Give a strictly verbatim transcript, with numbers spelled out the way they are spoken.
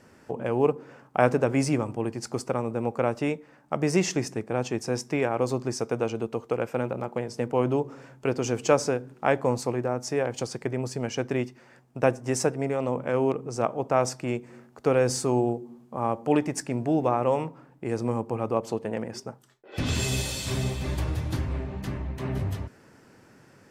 eur. A ja teda vyzývam politickú stranu Demokrati, aby zišli z tej kratšej cesty a rozhodli sa teda, že do tohto referenda nakoniec nepôjdu, pretože v čase aj konsolidácie, aj v čase, kedy musíme šetriť, dať desať miliónov eur za otázky, ktoré sú politickým bulvárom, je z môjho pohľadu absolútne nemiestne.